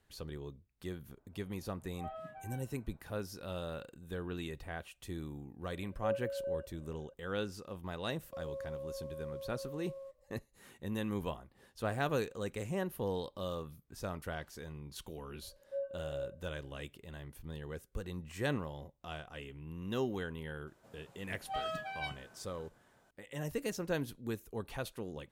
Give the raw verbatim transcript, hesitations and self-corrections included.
somebody will give give me something, and then I think because uh, they're really attached to writing projects or to little eras of my life, I will kind of listen to them obsessively and then move on. So I have a like a handful of soundtracks and scores uh, that I like and I'm familiar with, but in general, I, I am nowhere near an expert on it. So, and I think I sometimes with orchestral like